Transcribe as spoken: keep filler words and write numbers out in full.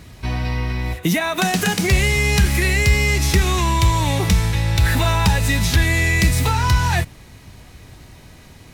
Я в этот мир кричу, хватит жить.